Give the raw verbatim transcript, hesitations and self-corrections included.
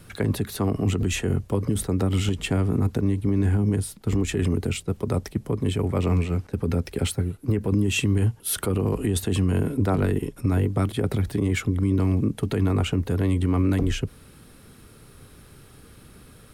Mieszkańcy chcą, żeby się podniósł standard życia na terenie gminy Chełmiec. Też musieliśmy też te podatki podnieść. Ja uważam, że te podatki aż tak nie podniesiemy, skoro jesteśmy dalej najbardziej atrakcyjniejszą gminą tutaj na naszym terenie, gdzie mamy najniższe